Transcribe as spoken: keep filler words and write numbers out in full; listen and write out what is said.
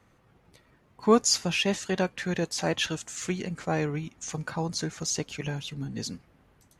Kurz war Chefredakteur der Zeitschrift "Free Enquiry" vom Council for Secular Humanism.